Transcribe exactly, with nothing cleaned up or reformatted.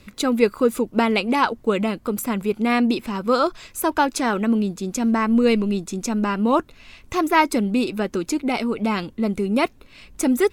trong việc khôi phục ban lãnh đạo của Đảng Cộng sản Việt Nam bị phá vỡ sau cao trào năm một nghìn chín trăm ba mươi đến một nghìn chín trăm ba mươi mốt, tham gia chuẩn bị và tổ chức Đại hội Đảng lần thứ nhất, chấm dứt